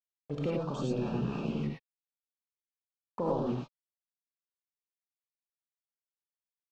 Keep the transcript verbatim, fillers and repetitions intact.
Kekkosen kolme.